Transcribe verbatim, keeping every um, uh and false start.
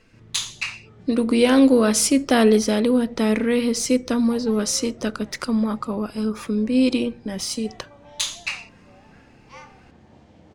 Ndugu yangu wa sita alizaliwa tarehe sita mwezi wa sita katika mwaka wa elfu mbili na sita.